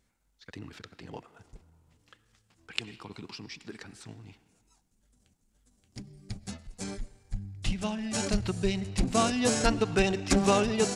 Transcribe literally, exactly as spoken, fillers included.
Scatena un effetto catena Bob. Perché io mi ricordo che dopo sono uscite delle canzoni. Ti voglio tanto bene, ti voglio tanto bene, ti voglio